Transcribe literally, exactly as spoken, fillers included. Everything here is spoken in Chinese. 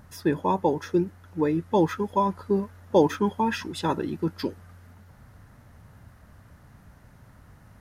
穗花报春为报春花科报春花属下的一个种。